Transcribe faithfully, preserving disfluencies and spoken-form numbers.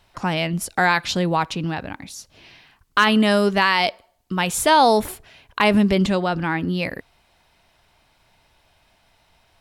clients are actually watching webinars. I know that myself, I haven't been to a webinar in years.